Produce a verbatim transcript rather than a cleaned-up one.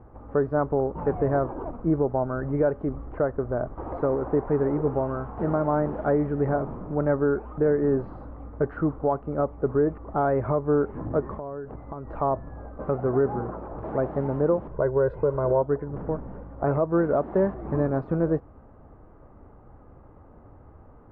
For example, if they have Evo Bomber, you got to keep track of that. So if they play their Evo Bomber, in my mind, I usually have, whenever there is a troop walking up the bridge, I hover a card on top of the river, like in the middle, like where I split my wall breakers before. I hover it up there, and then as soon as I